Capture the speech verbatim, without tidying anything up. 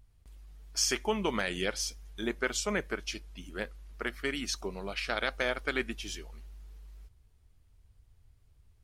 Secondo Myers, le persone percettive preferiscono lasciare aperte le decisioni.